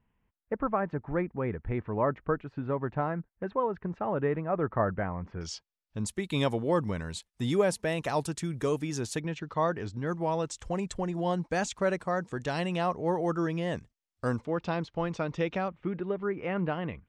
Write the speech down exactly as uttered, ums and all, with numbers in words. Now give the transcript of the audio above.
It provides a great way to pay for large purchases over time, as well as consolidating other card balances. And speaking of award winners, the U S Bank Altitude Go Visa Signature Card is NerdWallet's twenty twenty-one Best Credit Card for dining out or ordering in. Earn four times points on takeout, food delivery, and dining.